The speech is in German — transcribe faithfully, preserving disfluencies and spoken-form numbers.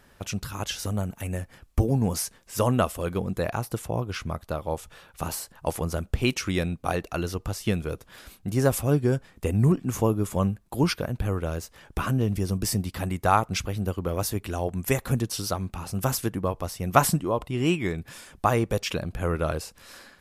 Klatsch und Tratsch, sondern eine Bonus-Sonderfolge und der erste Vorgeschmack darauf, was auf unserem Patreon bald alles so passieren wird. In dieser Folge, der nullten Folge von Gruschka in Paradise, behandeln wir so ein bisschen die Kandidaten, sprechen darüber, was wir glauben, wer könnte zusammenpassen, was wird überhaupt passieren, was sind überhaupt die Regeln bei Bachelor in Paradise.